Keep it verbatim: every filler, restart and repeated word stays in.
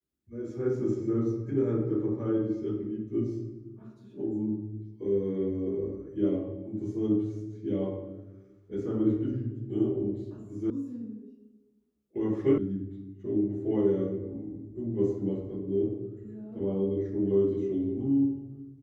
Es heißt, dass sie selbst innerhalb der Partei nicht sehr beliebt ist Ach du Scheiße. und, äh, ja und das selbst ja, er ist einfach nicht beliebt, ne, und Ach se so, ist er nicht. Oder voll beliebt, schon bevor er, hm, irgendwas gemacht hat, ne? Da Ja. waren dann schon Leute schon so: „Hm.“